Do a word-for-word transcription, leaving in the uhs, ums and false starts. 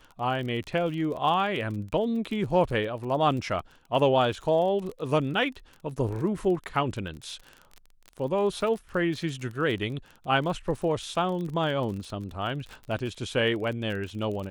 I may tell you I am Don Quixote of La Mancha, otherwise called the Knight of the Rueful Countenance. For though self-praise is degrading, I must perforce sound my own sometimes, that is to say, when there is no one